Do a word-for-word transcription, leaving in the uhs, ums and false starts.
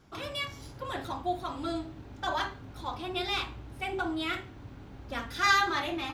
แค่นี้ก็เหมือนของกูของมึงแต่ว่าขอแค่นี้แหละเส้นตรงเนี้ยอย่าข้ามมาได้ไหม